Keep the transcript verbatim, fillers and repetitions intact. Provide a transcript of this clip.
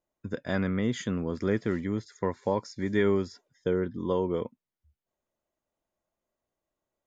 The animation was later used for Fox Video's third logo.